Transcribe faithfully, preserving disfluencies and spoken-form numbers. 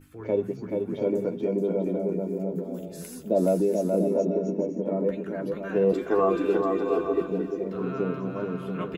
Cariche superficiali per cento dalla destra, dalla destra,